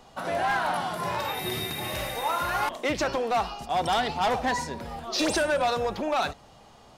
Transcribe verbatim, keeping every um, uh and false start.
일 차 통과. 아, 나은이 바로 패스. 칭찬을 받은 건 통과 아니야.